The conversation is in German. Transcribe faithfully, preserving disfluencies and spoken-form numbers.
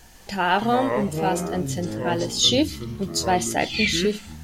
Taraum umfasst ein zentrales Schiff und zwei Seitenschiffe